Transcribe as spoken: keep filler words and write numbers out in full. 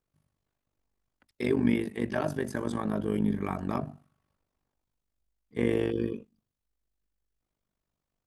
e, un mese, e dalla Svezia poi sono andato in Irlanda. E